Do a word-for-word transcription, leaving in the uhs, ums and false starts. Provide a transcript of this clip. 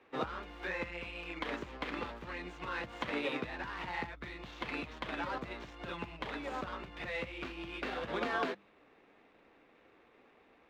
I'm famous, and my friends might say that I haven't changed, but I'll ditch them once I'm paid. Well, now